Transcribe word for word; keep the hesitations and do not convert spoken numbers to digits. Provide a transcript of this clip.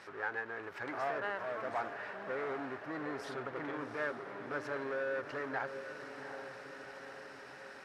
يعني انا الفريق ثابت آه طبعا آه الاثنين السباكين اللي قدام مثلا تلاقي